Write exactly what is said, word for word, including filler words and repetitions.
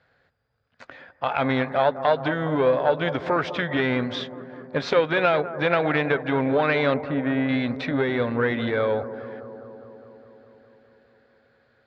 I mean, I'll I'll do uh, I'll do the first two games, and so then I then I would end up doing one A on T V and two A on radio.